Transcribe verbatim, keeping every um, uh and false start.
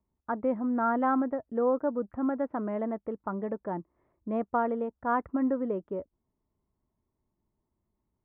അദ്ദേഹം നാലാമത് ലോക ബുദ്ധമത സമ്മേളനത്തിൽ പങ്കെടുക്കാൻ നേപ്പാളിലെ കാഠ്മണ്ഡുവിലേക്ക്